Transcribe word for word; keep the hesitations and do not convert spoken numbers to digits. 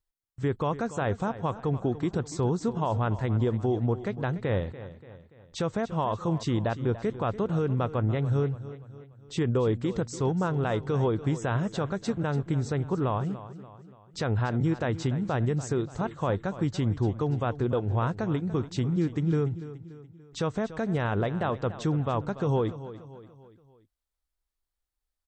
Việc có các giải pháp hoặc công cụ kỹ thuật số giúp họ hoàn thành nhiệm vụ một cách đáng kể, cho phép họ không chỉ đạt được kết quả tốt hơn mà còn nhanh hơn. Chuyển đổi kỹ thuật số mang lại cơ hội quý giá cho các chức năng kinh doanh cốt lõi, chẳng hạn như tài chính và nhân sự, thoát khỏi các quy trình thủ công và tự động hóa các lĩnh vực chính như tính lương, cho phép các nhà lãnh đạo tập trung vào các cơ hội